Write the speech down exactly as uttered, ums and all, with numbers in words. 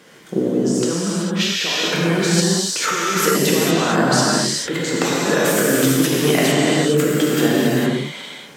Wisdom sharpens truth into our lives, because part of forgiving as we forgiven